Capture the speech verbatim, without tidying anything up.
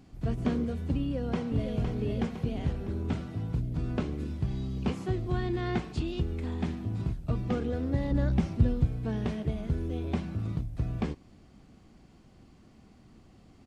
Pasando frío en el infierno. Y soy buena chica, o por lo menos lo parece.